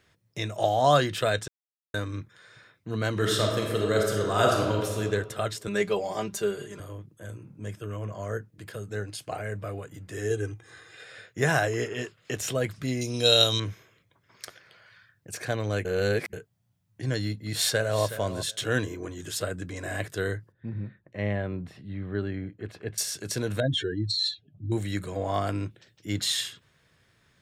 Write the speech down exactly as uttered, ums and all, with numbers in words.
in awe. You try to um, remember something for the rest of their lives, and hopefully they're touched and they go on to, you know, and make their own art because they're inspired by what you did. And yeah, it, it it's like being, um, it's kind of like, uh, you know, you, you set off set on off. this journey when you decide to be an actor, mm-hmm. and you really, it's, it's, it's an adventure. Each movie you go on, each